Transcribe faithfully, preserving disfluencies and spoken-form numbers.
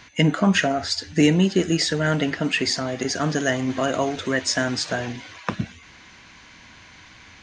In contrast, the immediately surrounding countryside is underlain by Old Red Sandstone.